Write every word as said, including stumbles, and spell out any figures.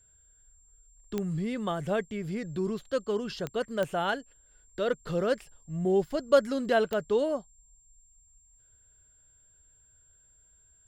तुम्ही माझा टीव्ही दुरुस्त करू शकत नसाल तर खरंच मोफत बदलून द्याल का तो?